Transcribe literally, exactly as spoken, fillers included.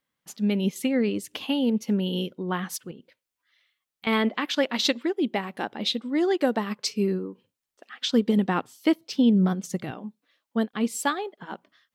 mini series came to me last week. And actually, I should really back up. I should really go back to, it's actually been about fifteen months ago when I signed up